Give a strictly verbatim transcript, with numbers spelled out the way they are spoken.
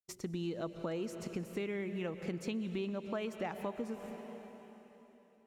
to be a place to consider, you know, continue being a place that focuses